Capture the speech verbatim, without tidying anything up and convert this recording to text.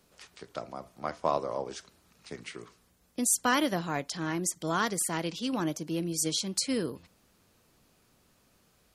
My, my father always came true. In spite of the hard times, Blas decided he wanted to be a musician too.